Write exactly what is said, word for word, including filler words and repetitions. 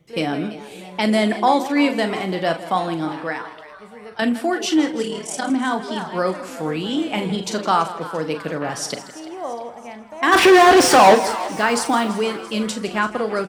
him, and then all three of them ended up falling on the ground. Unfortunately, somehow he broke free and he took off before they could arrest him. After that assault, Guy Swine went into the Capitol Road